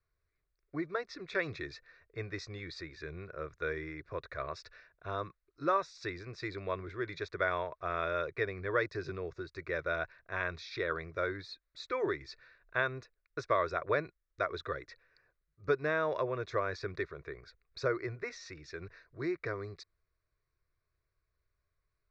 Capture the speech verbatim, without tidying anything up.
We've made some changes in this new season of the podcast. Um, last season, season one, was really just about uh, getting narrators and authors together and sharing those stories. And as far as that went, that was great. But now I want to try some different things. So in this season, we're going to